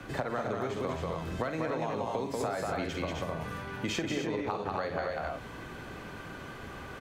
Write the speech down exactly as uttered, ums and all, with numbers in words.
Cut around the wishbone, running it along both sides of each bone. You should be able to pop it right out.